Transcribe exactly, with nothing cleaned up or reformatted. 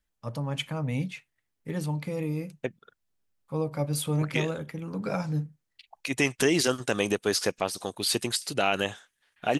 automaticamente eles vão querer É colocar a pessoa Porque, naquela, naquele lugar, né? porque tem três anos também depois que você passa do concurso, você tem que estudar, né? Aí